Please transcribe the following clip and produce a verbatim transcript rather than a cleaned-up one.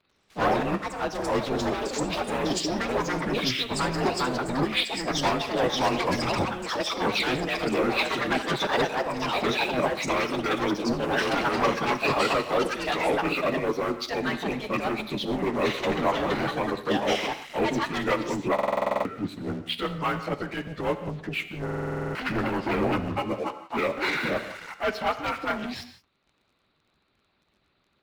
Also, also, stimmt, Mainz hatte gegen Dortmund gespielt. Als was nach dann hieß